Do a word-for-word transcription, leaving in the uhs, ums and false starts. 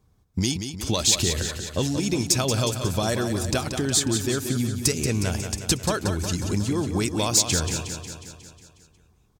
Meet PlushCare, a leading telehealth provider with doctors who are there for you day and night to partner with you in your weight loss journey.